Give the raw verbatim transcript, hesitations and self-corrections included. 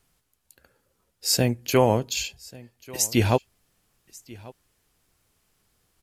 Sankt George ist die Hauptstadt